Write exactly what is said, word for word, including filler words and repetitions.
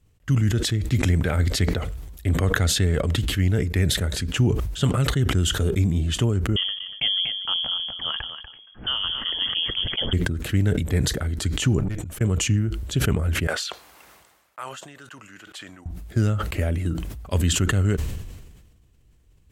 Du lytter til De Glemte Arkitekter, en podcastserie om de kvinder i dansk arkitektur, som aldrig er blevet skrevet ind i historiebøger. Kvinder i dansk arkitektur nitten femogtyve til femoghalvfjerds. Afsnittet, du lytter til nu, hedder Kærlighed. Og hvis du ikke har hørt